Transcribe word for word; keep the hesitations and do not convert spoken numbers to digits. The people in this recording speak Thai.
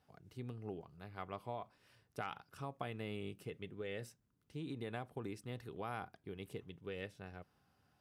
ที่เมืองหลวงนะครับแล้วก็จะเข้าไปในเขตมิดเวสต์ที่อินเดียนาโพลิสเนี่ยถือว่าอยู่ในเขตมิดเวสต์นะครับ